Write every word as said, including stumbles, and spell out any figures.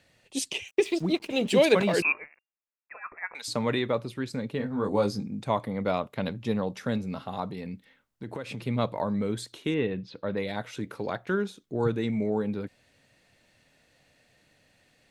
Just you can enjoy the card. Somebody about this recently, I can't remember it was, talking about kind of general trends in the hobby, and the question came up: are most kids, are they actually collectors, or are they more into the